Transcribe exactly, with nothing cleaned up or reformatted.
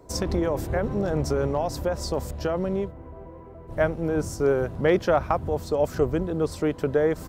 City of Emden in the northwest of Germany. Emden is the major hub of the offshore wind industry today.